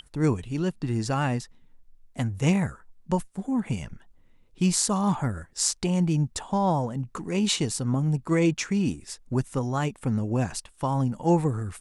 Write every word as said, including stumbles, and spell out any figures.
Through it he lifted his eyes, and there, before him, he saw her standing tall and gracious among the gray trees, with the light from the west falling over her